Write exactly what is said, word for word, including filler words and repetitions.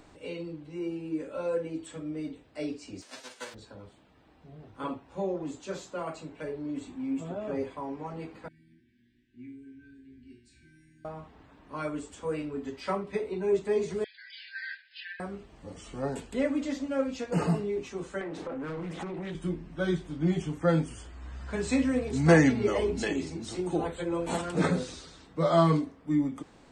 in the early to mid eighties. His house. Oh. And Paul was just starting playing music. He used wow. to play harmonica. You were learning guitar. I was toying with the trumpet in those days. That's right. Yeah, we just know each other from mutual friends. But yeah, we used to, we used to, they used to, the mutual friends. Considering it's back in the eighties, it seems like a long time ago. But um, we would.